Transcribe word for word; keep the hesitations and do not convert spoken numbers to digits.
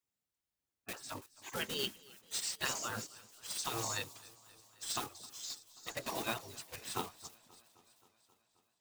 with some pretty stellar, solid songs. I think all albums are pretty solid.